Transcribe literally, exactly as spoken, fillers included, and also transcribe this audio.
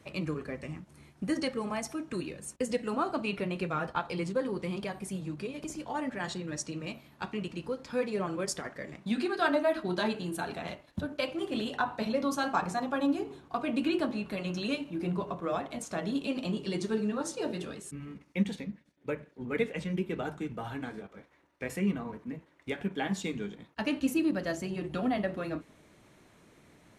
Enrol करते हैं। This diploma is for two years. इस डिप्लोमा को कंप्लीट करने के बाद आप एलिजिबल होते हैं कि आप किसी यूके या किसी और इंटरनेशनल यूनिवर्सिटी में अपनी डिग्री को थर्ड ईयर ऑनवर्ड स्टार्ट कर लें। यूके में तो अंडरग्रेड होता ही तीन साल का है, तो टेक्निकली आप पहले दो साल पाकिस्तान में पढ़ेंगे और फिर डिग्री कंप्लीट करने के लिए you can go abroad and study in any eligible university of your choice. Interesting, but what if H N D के बाद कोई बाहर ना जा पाए, पैसे ही ना हो इतने, या फिर प्लान्स चेंज हो जाए? अगर किसी भी वजह से you don't and up going